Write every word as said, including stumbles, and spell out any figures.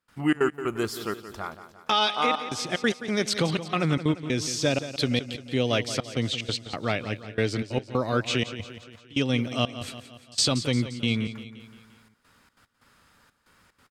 weird for this certain time. Uh, it is. Everything that's going on in the movie is set up to make you feel like something's just not right. Like there is an overarching feeling of something being